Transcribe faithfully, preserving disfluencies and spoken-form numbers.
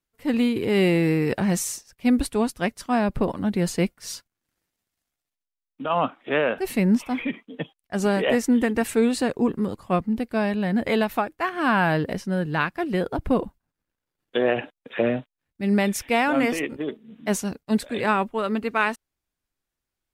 kan lide øh, at have kæmpe store striktrøjer på, når de har sex. Nå, ja. Det findes der. Altså, ja. Det er sådan den der følelse af uld mod kroppen, det gør et eller andet. Eller folk, der har altså noget lak og læder på. Ja, ja. Men man skal jo Nå, næsten... Det, det... Altså, undskyld, jeg afbryder, men det er bare...